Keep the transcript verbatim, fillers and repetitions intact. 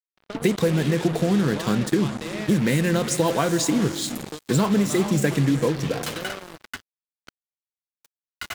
They play him at nickel corner a ton too. He's manning up slot wide receivers. There's not many safeties that can do both of that.